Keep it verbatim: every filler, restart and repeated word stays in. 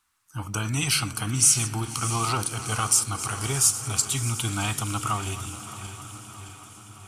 В дальнейшем комиссия будет продолжать опираться на прогресс, достигнутый на этом направлении.